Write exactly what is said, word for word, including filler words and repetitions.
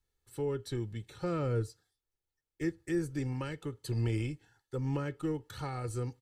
forward to, because it is the micro, to me, the microcosm